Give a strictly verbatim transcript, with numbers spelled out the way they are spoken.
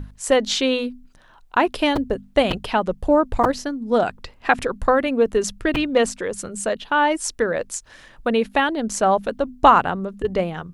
said she. "I can't but think how the poor parson looked after parting with his pretty mistress in such high spirits when he found himself at the bottom of the dam."